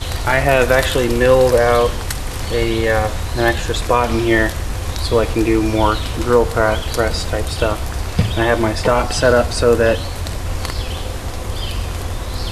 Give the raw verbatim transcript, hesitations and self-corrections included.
I have actually milled out a uh, an extra spot in here so I can do more drill press type stuff. And I have my stop set up so that